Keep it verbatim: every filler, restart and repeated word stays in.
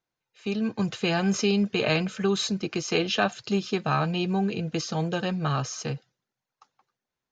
Film und Fernsehen beeinflussen die gesellschaftliche Wahrnehmung in besonderem Maße.